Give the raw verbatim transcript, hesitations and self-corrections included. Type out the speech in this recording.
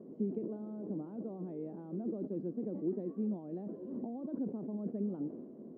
刺激啦，同埋一個係誒一個敘述式嘅古仔之外咧，我覺得佢發放個正能